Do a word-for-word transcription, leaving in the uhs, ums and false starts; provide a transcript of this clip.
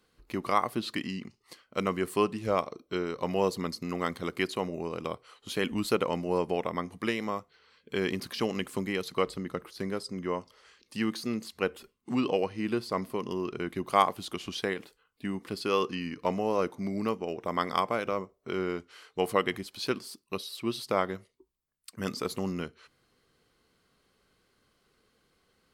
geografiske i, at når vi har fået de her øh, områder, som man sådan nogle gange kalder ghettoområder, eller socialt udsatte områder, hvor der er mange problemer, øh, integrationen ikke fungerer så godt, som vi godt kunne tænke os, den gjorde, de er jo ikke sådan spredt ud over hele samfundet, øh, geografisk og socialt. De er jo placeret i områder i kommuner, hvor der er mange arbejdere, øh, hvor folk ikke er specielt ressourcestærke, mens der er sådan nogle... Øh,